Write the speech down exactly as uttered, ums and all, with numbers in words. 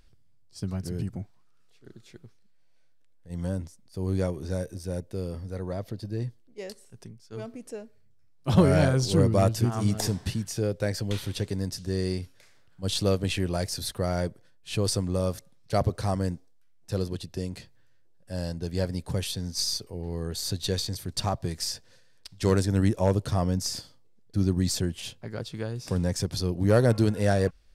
Just invite Good. some people. True, true. Amen. So we got is that is that uh, is that a wrap for today? Yes, I think so. We're on pizza. Oh, yeah, right, that's true. We're about to I'm eat like... some pizza. Thanks so much for checking in today. Much love. Make sure you like, subscribe, show some love, drop a comment, tell us what you think. And if you have any questions or suggestions for topics, Jordan's going to read all the comments, do the research. I got you guys. For next episode. We are going to do an A I episode.